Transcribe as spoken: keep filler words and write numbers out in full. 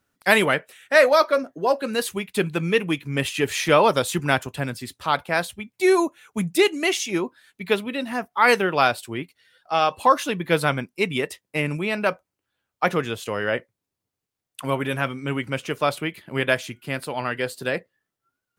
Anyway, hey, welcome, welcome this week to the Midweek Mischief Show of the Supernatural Tendencies podcast. We do, we did miss you because we didn't have either last week, uh, partially because I'm an idiot, and we end up, I told you the story, right? Well, we didn't have a Midweek Mischief last week, and we had to actually cancel on our guest today.